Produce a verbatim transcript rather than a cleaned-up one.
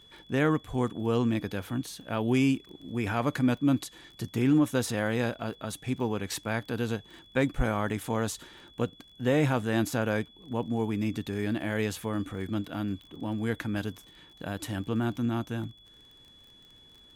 Their report will make a difference. Uh, we we have a commitment to dealing with this area as, as people would expect. It is a big priority for us, but they have then set out what more we need to do in areas for improvement, and when we're committed uh, to implementing that then.